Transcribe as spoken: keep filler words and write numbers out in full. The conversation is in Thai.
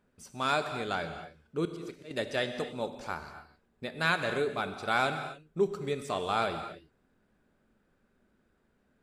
สมาร์คนี่แหละดูจิตใจได้ใจตกหมกถ่าเนี่ยน้าได้เรื่องบันจานนุกเมียนสอนเลย